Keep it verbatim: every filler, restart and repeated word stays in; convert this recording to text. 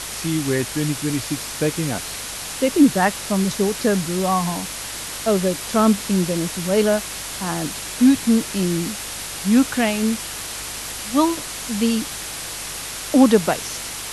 see where twenty twenty-six is taking us. Stepping back from the short-term brouhaha over Trump in Venezuela and Putin in Ukraine, will the order-based